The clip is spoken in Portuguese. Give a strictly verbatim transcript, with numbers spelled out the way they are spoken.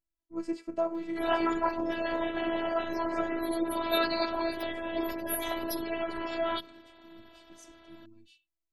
Você tipo tá muito